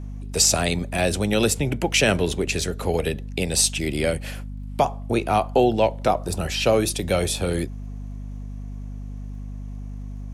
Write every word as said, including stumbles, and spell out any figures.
the same as when you're listening to Book Shambles, which is recorded in a studio. But we are all locked up. There's no shows to go to.